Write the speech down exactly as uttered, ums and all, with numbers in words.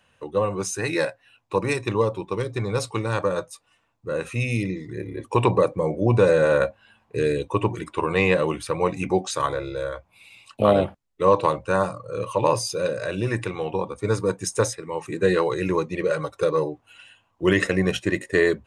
او جامعه، بس هي طبيعه الوقت وطبيعه ان الناس كلها بقت بقى في ال- الكتب بقت موجوده، آه، كتب الكترونيه او اللي بيسموها الاي بوكس على ال على اه. الجوات وعلى بتاع، آه، خلاص، آه، قللت الموضوع ده. في ناس بقت تستسهل، ما هو في ايديا، هو ايه اللي يوديني بقى مكتبه و... وليه يخليني اشتري كتاب؟